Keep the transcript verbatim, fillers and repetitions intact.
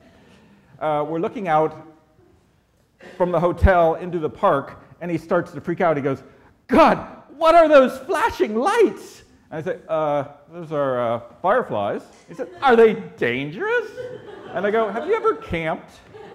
Uh, we're looking out from the hotel into the park, and he starts to freak out. He goes, God, what are those flashing lights? And I say, uh, those are uh, fireflies. He said, are they dangerous? And I go, have you ever camped?